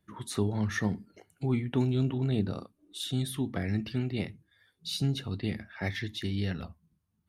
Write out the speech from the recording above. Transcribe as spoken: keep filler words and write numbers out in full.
如此旺盛，位于东京都内的新宿百人町店、新桥店还是结业了。